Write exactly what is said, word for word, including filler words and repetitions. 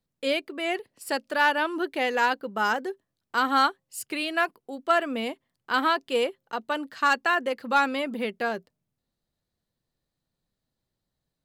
एक बेर सत्रारम्भ कयलाक बाद अहाँ स्क्रीनक ऊपरमे अहाँकेँ अपन खाता देखबामे भेटत।